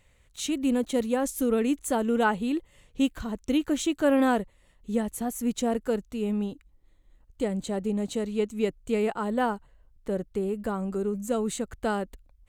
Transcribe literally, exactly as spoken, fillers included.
ची दिनचर्या सुरळीत चालू राहील ही खात्री कशी करणार याचाच विचार करतेय मी. त्यांच्या दिनचर्येत व्यत्यय आला तर ते गांगरून जाऊ शकतात.